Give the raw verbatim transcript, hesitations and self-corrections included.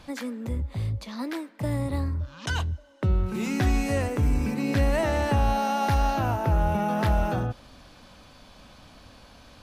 जिंद जान करा हीरिए हीरिए